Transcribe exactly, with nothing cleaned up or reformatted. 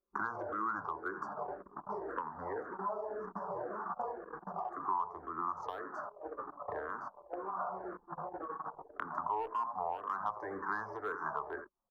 Press very little bit from here to go to the blue side, yes, and to go up more I have to increase the rate a little bit.